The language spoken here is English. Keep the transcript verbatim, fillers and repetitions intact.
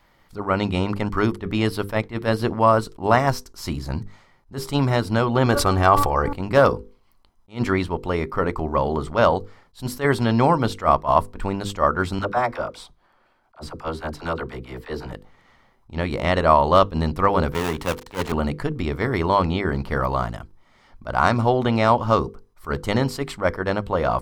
The running game can prove to be as effective as it was last season. This team has no limits on how far it can go. Injuries will play a critical role as well, since there's an enormous drop-off between the starters and the backups. I suppose that's another big if, isn't it? You know, you add it all up and then throw in a very tough schedule, and it could be a very long year in Carolina. But I'm holding out hope for a ten and six record and a playoff